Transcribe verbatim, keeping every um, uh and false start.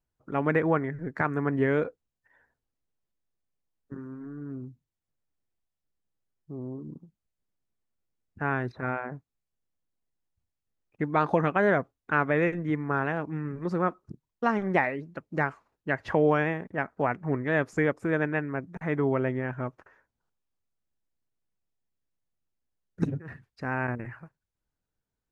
เราไม่ได้อ้วนไงคือกล้ามเนื้อมันเยอะอืมอืมใช่ใช่คือบางคนเขาก็จะแบบอ่าไปเล่นยิมมาแล้วอืมรู้สึกว่าร่างใหญ่แบบอยากอยากโชว์นะอยากอวดหุ่นก็แบบซื้อแบบเสื้อแน่นๆมาให้ดูอะไรเงี้ยครับใช่ครับ